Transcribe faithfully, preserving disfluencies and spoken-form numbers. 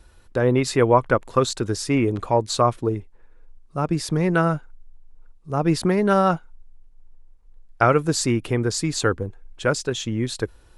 Dionysia walked up close to the sea and called softly, Labismena! Labismena! Out of the sea came the sea serpent, just as she used to